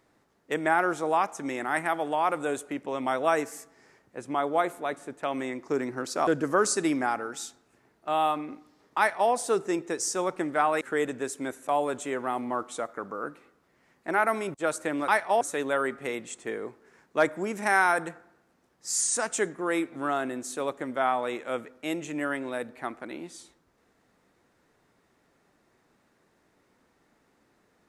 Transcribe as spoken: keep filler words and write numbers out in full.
It matters a lot to me, and I have a lot of those people in my life, as my wife likes to tell me, including herself. So diversity matters. Um, I also think that Silicon Valley created this mythology around Mark Zuckerberg. And I don't mean just him. I also say Larry Page, too. Like, we've had such a great run in Silicon Valley of engineering-led companies.